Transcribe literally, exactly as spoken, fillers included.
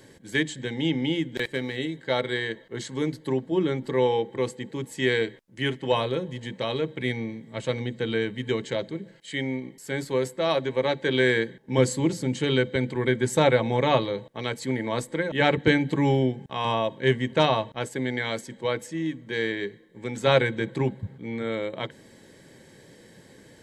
zeci de mii, mii de femei care își vând trupul într-o prostituție virtuală, digitală, prin așa numitele videochaturi și în sensul ăsta adevăratele măsuri sunt cele pentru redresarea morală a națiunii noastre, iar pentru a evita asemenea situații de vânzare de trup în